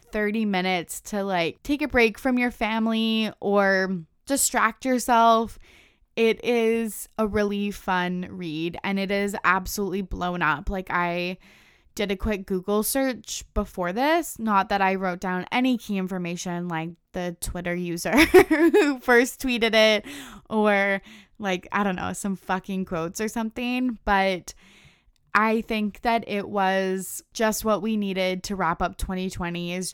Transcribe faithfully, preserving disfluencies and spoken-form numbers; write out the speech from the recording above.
thirty minutes to like take a break from your family or distract yourself. It is a really fun read, and it is absolutely blown up. Like, I did a quick Google search before this, not that I wrote down any key information like the Twitter user who first tweeted it, or like, I don't know, some fucking quotes or something, but I think that it was just what we needed to wrap up twenty twenty, is